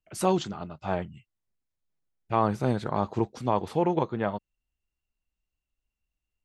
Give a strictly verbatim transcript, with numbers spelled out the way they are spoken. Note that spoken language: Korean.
싸우진 않아, 다행히. 다행히 싸우지. 아, 그렇구나 하고 서로가 그냥